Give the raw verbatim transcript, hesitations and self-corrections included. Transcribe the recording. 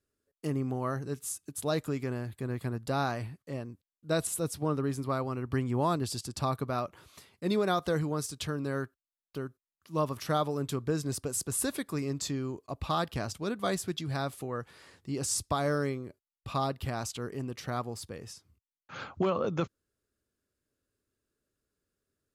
anymore. It's it's likely gonna gonna kind of die, and that's that's one of the reasons why I wanted to bring you on, is just to talk about anyone out there who wants to turn their their love of travel into a business, but specifically into a podcast. What advice would you have for the aspiring podcaster in the travel space? Well, the